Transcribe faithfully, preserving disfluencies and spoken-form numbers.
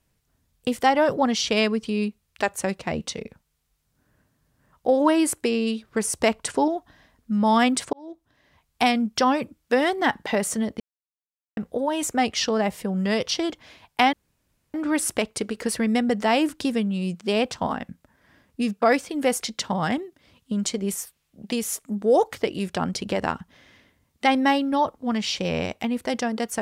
If they don't want to share with you, that's okay too. Always be respectful, mindful, and don't burn that person at the time. Always make sure they feel nurtured and respected, because remember, they've given you their time. You've both invested time into this, this walk that you've done together. They may not want to share, and if they don't, that's